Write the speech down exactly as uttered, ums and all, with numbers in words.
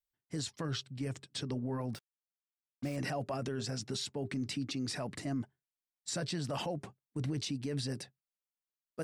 his first gift to the world. May it help others as the spoken teachings helped him. Such is the hope with which he gives it. But